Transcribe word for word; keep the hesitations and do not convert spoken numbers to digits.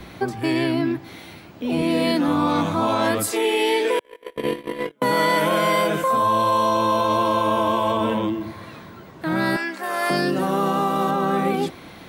Him in our hearts he liveth on, and the light